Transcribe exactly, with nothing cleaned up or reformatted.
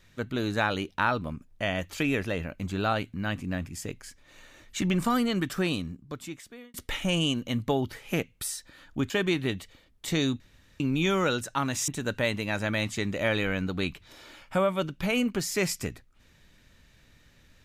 Velvet Blues Alley album uh, three years later, in July nineteen ninety-six. She'd been fine in between, but she experienced pain in both hips, which attributed to murals on a to the painting, as I mentioned earlier in the week. However, the pain persisted.